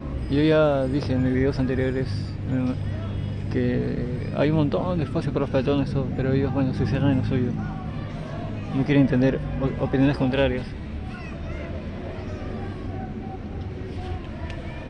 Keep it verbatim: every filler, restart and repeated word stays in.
Yo ya dije en videos anteriores que hay un montón de espacios para los peatones, pero ellos, bueno, se cierran en lo suyo. No quieren entender opiniones contrarias.